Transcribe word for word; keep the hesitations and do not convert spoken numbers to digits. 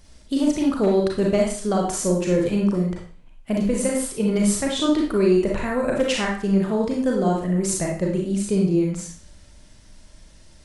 He has been called the best-loved soldier of England, and he possessed in an especial degree the power of attracting and holding the love and respect of the East Indians.